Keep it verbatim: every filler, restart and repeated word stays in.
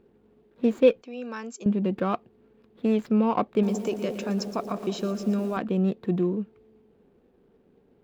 He said three months into the job he is more optimistic that transport officials know what they need to do